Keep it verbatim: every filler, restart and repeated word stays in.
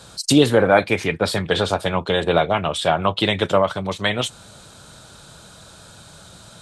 Sí es verdad que ciertas empresas hacen lo que les dé la gana, o sea, no quieren que trabajemos menos,